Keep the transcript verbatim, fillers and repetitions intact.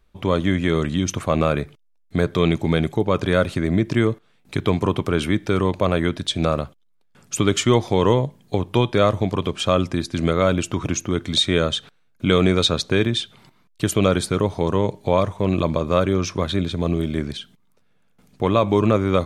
του Αγίου Γεωργίου στο Φανάρι, με τον Οικουμενικό Πατριάρχη Δημήτριο και τον πρωτοπρεσβύτερο Παναγιώτη Τσινάρα. Στο δεξιό χορό, ο τότε άρχον πρωτοψάλτης της Μεγάλης του Χριστού Εκκλησίας Λεωνίδας Αστέρης και στον αριστερό χορό ο άρχον λαμπαδάριος Βασίλης Εμμανουηλίδης. Πολλά μπορούν να διδαχθούν